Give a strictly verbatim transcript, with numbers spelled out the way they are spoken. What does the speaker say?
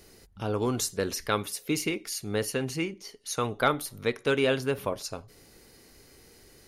Alguns dels camps físics més senzills són camps vectorials de força.